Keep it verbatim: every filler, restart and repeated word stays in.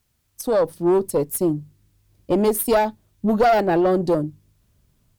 twelve ruo thirteen emesịa buga ya na London.